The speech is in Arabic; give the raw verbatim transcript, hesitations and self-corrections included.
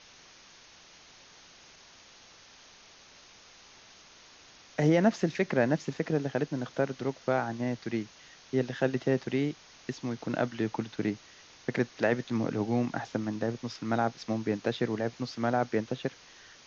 هي نفس الفكرة نفس الفكرة اللي خلتنا نختار دروجبا عن يايا توريه، هي اللي خلت يايا توريه اسمه يكون قبل كول توريه. فكرة لعيبة الم- الهجوم أحسن من لعيبة نص الملعب، اسمهم بينتشر ولعيبة نص الملعب بينتشر.